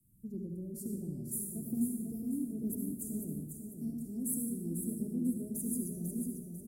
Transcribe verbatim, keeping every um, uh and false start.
The divorcee wives, but from them it is not so. And I say to you, whoever divorces his wife